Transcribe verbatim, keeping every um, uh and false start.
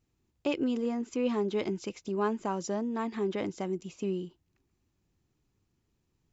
eight million three hundred and sixty one thousand nine hundred and seventy three